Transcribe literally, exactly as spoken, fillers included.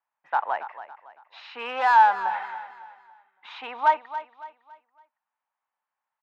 that like? She, um, she like